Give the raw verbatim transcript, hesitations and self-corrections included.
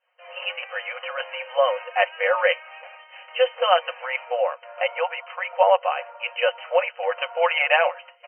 Easy for you to receive loans at fair rates. Just fill out the brief form, and you'll be pre-qualified in just twenty-four to forty-eight hours.